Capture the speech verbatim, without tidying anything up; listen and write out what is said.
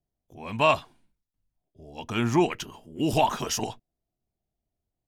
滚吧！我跟弱者无话可说。